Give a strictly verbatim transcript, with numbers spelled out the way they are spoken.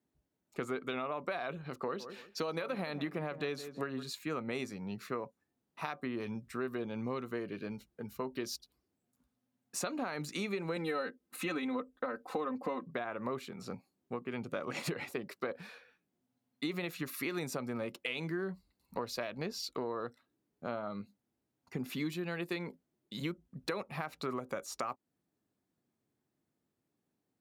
because they're not all bad, of course. So on the other hand, you can have days where you just feel amazing. You feel happy and driven and motivated and, and focused. Sometimes even when you're feeling what are quote unquote bad emotions, and we'll get into that later, I think, but even if you're feeling something like anger or sadness or um, confusion or anything, you don't have to let that stop.